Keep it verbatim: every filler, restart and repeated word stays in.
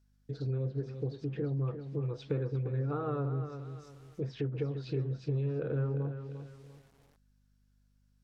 né? Às vezes se conseguir tirar uma, umas férias remuneradas, esse tipo de auxílio, assim, é, é uma